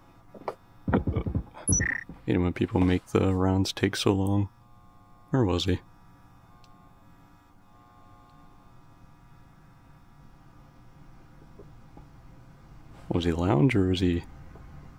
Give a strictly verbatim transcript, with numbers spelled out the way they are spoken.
hate it when people make the rounds take so long. Where was he? Was he lounge or was he